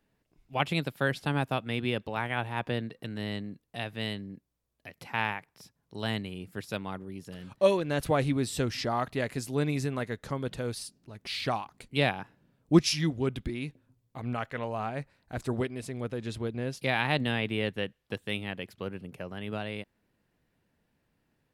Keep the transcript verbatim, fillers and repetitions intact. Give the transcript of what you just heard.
Watching it the first time, I thought maybe a blackout happened, and then Evan attacked Lenny for some odd reason. Oh, and that's why he was so shocked. Yeah, because Lenny's in like a comatose like shock. Yeah. Which you would be, I'm not going to lie, after witnessing what they just witnessed. Yeah, I had no idea that the thing had exploded and killed anybody.